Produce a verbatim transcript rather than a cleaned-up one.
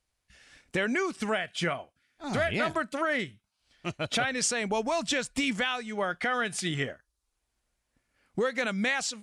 Their new threat, Joe. Oh, threat yeah. number three. China's saying, well, we'll just devalue our currency here. We're going to massive,